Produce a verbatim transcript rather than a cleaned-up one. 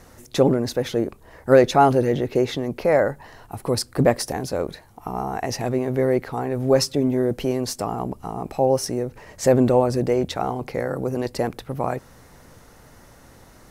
Children, especially early childhood education and care, of course Quebec stands out uh, as having a very kind of Western European style uh, policy of seven dollars a day child care with an attempt to provide